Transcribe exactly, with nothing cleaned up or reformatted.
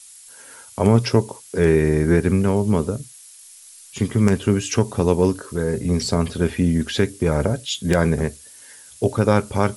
Ama çok e, verimli olmadı. Çünkü metrobüs çok kalabalık ve insan trafiği yüksek bir araç. Yani o kadar park